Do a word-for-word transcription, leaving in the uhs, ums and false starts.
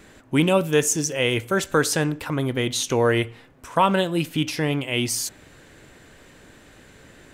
We know this is a first-person coming-of-age story prominently featuring a